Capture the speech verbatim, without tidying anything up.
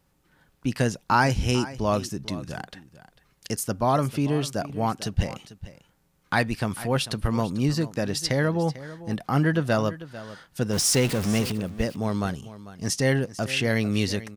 because I hate I blogs hate that blogs do that. That do that. It's the bottom it's the feeders bottom that, feeders want, that to pay. want to pay. I become forced I become to promote forced music, to promote that, music is terrible that is terrible and underdeveloped, underdeveloped for the sake of making a bit more money, instead of sharing music